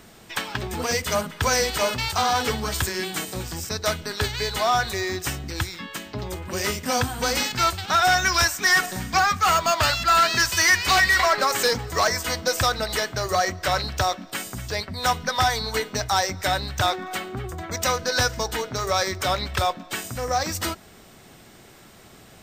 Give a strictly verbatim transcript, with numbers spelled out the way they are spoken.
Wake up, wake up, all who are sick. She said that the living one needs. Wake up, wake up, all who are asleep. One farmer man plant the seed. For the mother say, rise with the sun and get the right contact. Strengthen up the mind with the eye contact. Without the left, how could the right hand clap? The rise could